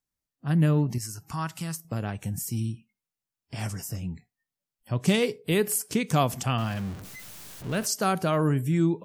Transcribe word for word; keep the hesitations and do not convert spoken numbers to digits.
I know this is a podcast, but I can see everything. Okay, it's kickoff time. Let's start our review